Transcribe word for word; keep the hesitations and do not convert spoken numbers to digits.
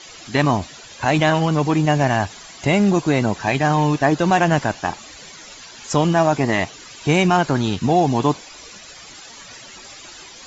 でも、階段を登りながら、天国への階段を歌い止まらなかった。そんなわけで、K マートにもう戻っ